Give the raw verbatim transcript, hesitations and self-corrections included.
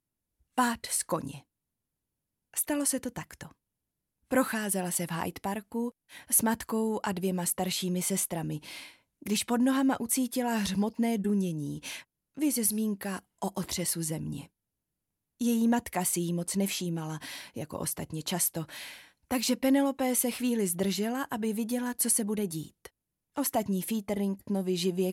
Pád z koně. Stalo se to takto. Procházela se v Hyde Parku s matkou a dvěma staršími sestrami, když pod nohama ucítila hřmotné dunění, viz zmínka o otřesu země. Její matka si jí moc nevšímala, jako ostatně často, takže Penelope se chvíli zdržela, aby viděla, co se bude dít. Ostatní Featheringtonovi živě